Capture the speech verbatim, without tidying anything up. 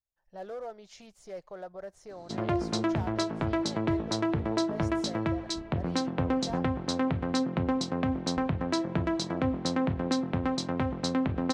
La loro amicizia e collaborazione è sfociata infine nell'omonimo bestseller Reciprocità.